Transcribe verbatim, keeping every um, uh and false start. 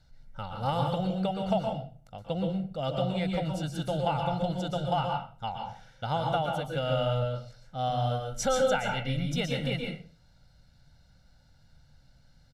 好，然后工工控，好工呃工业控制自动化，工控自动化，好，然后到这个呃车载的零件的电。